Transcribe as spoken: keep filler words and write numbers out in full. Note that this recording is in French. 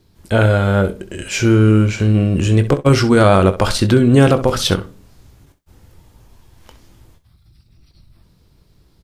Euh, je, je, je n'ai pas joué à la partie deux ni à la partie un.